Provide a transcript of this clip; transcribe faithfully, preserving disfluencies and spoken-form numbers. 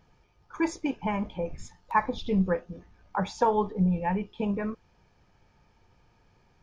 Crispy pancakes, packaged in Britain, are sold in the United Kingdom.